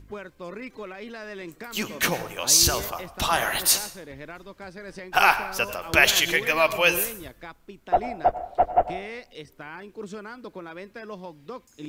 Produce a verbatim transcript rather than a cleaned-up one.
You call yourself a pirate? Ha! Is that the best you can come up with? Que está incursionando con la venta de los hot dogs.